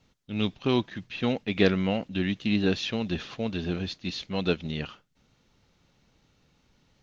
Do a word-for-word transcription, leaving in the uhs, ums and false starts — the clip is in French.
Nous nous préoccupions également de l'utilisation des fonds des investissements d'avenir.